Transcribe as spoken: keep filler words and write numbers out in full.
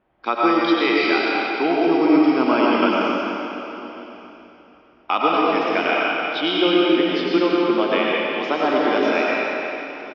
各駅停車、東京行きが参ります。危ないですから、黄色い点字ブロックまでお下がりください。